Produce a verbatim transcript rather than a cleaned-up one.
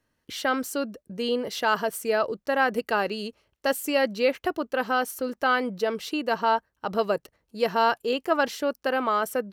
शम्सुद् दीन् शाहस्य उत्तराधिकारी तस्य ज्येष्ठपुत्रः सुल्तान् जम्शीदः अभवत्, यः एकवर्षोत्तरमासद्